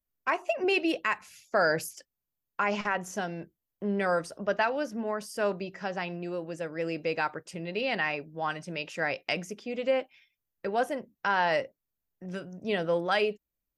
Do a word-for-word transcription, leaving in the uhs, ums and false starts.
I think maybe at first I had some nerves, but that was more so because I knew it was a really big opportunity and I wanted to make sure I executed it. It wasn't, uh, the, you know, the lights